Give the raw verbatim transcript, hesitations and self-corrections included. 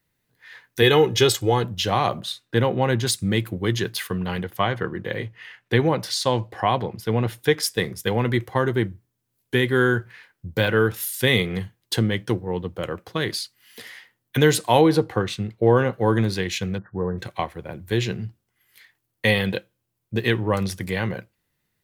They don't just want jobs. They don't wanna just make widgets from nine to five every day. They want to solve problems. They wanna fix things. They wanna be part of a bigger, better thing to make the world a better place. And there's always a person or an organization that's willing to offer that vision, and the it runs the gamut.